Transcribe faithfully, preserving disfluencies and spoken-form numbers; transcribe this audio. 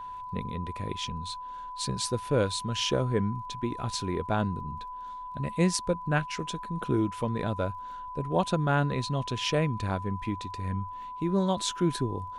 indications, since the first must show him to be utterly abandoned, and it is but natural to conclude from the other that what a man is not ashamed to have imputed to him, he will not scruple